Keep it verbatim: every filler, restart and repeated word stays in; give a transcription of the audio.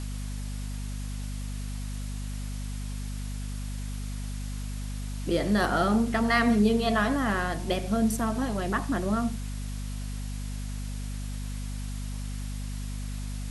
Biển ở trong Nam hình như nghe nói là đẹp hơn so với ngoài Bắc mà đúng không?